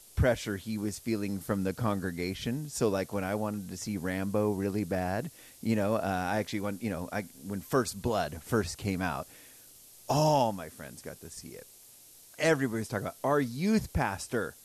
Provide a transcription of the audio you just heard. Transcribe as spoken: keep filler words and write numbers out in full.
pressure he was feeling from the congregation. So like when I wanted to see Rambo really bad, you know, uh, I actually went, you know, I when First Blood first came out, all my friends got to see it. Everybody was talking about our youth pastor